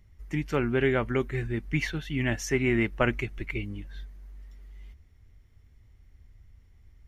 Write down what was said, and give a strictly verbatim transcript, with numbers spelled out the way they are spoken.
El distrito alberga bloques de pisos y una serie de parques pequeños.